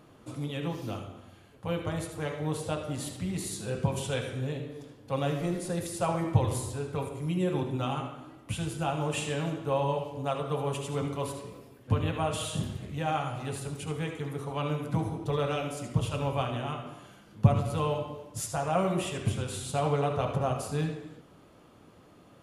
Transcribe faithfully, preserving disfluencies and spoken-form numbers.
W gminie Rudna. Powiem Państwu, jak był ostatni spis powszechny, to najwięcej w całej Polsce to w gminie Rudna przyznano się do narodowości łemkowskiej. Ponieważ ja jestem człowiekiem wychowanym w duchu tolerancji, poszanowania, bardzo starałem się przez całe lata pracy